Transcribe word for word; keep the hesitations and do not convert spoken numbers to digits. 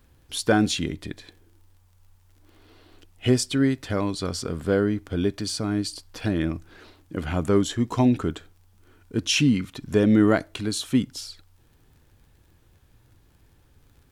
substantiated. History tells us a very politicized tale of how those who conquered achieved their miraculous feats.